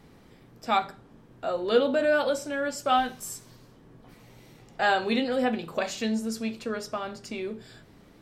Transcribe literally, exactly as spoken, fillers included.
talk a little bit about listener response. Um, we didn't really have any questions this week to respond to,